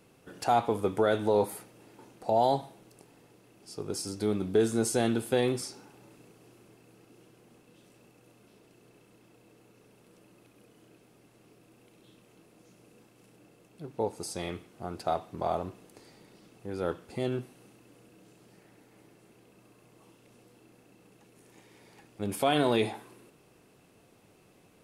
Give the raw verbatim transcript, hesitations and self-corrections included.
top of the bread loaf pawl. So this is doing the business end of things. They're both the same on top and bottom. Here's our pin. And then finally,